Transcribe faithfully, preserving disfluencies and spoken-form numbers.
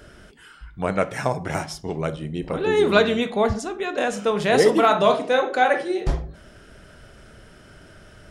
Manda até um abraço pro Vladimir. Pra Olha aí, Vladimir Costa, não sabia dessa. Então, Gerson Ele... Braddock então é o cara que...